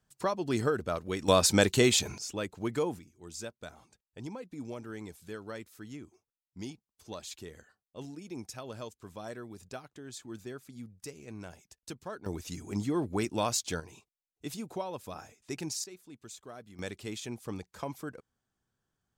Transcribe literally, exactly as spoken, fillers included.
You've probably heard about weight loss medications like Wegovy or Zepbound, and you might be wondering if they're right for you. Meet PlushCare, a leading telehealth provider with doctors who are there for you day and night to partner with you in your weight loss journey. If you qualify, they can safely prescribe you medication from the comfort of